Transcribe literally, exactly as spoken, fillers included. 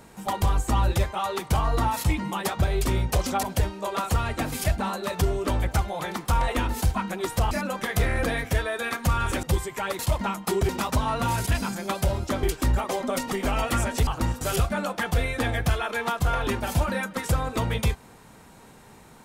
Fuerza letal y cala, beat Maya baby, Toshka rompiendo las rayas. Y que dale duro, estamos en talla. Fucking you stop, que es lo que quiere, que le dé más. Es música y cota, una bala. Nenas en el Boncheville, cagota espiral. Dice chica, sé lo que es lo que piden, está la arrebatal. Y está por el piso, no mini.